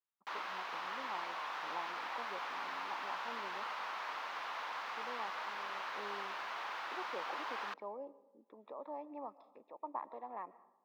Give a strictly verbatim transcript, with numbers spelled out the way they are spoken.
Học viện là ở nước ngoài phải làm những công việc nặng nhọc hơn mình ấy. Thế nên là ừ, lúc kiểu cũng từ từng chối từng chỗ thôi ấy. Nhưng mà cái chỗ con bạn tôi đang làm